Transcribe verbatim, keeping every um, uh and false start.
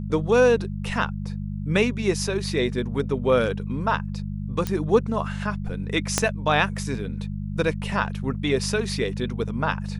The word cat may be associated with the word mat, but it would not happen except by accident that a cat would be associated with a mat.